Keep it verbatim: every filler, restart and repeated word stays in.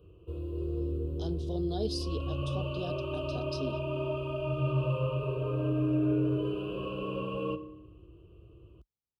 Anfonais i atodiad ata ti.